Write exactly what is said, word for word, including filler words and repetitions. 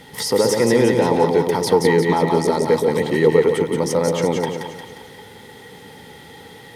سالس که نمیره در مورد تصاویر مرد و زن بخونه که یا بره تو مثلا چون